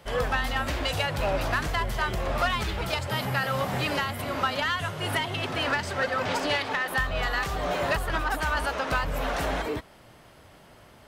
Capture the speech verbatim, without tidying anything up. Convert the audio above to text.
Próbálni, amit még eddig még nem tettem. Barányi Fügyes Nagykáló gimnáziumban járok, tizenhét éves vagyok és Nyíregyházán élek. Köszönöm a szavazatokat!